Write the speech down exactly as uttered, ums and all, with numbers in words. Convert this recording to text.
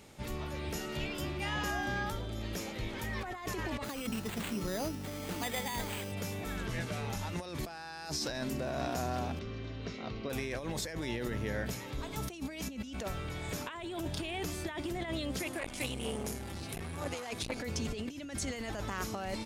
Parati po ba kayo dito sa SeaWorld? Madalas. We have uh, annual pass and uh, actually almost every year we're here. Ano favorite niyo dito? Ah, yung kids, lagi na lang yung trick or treating. Oh, they like trick or treating. Hindi naman sila natatakot.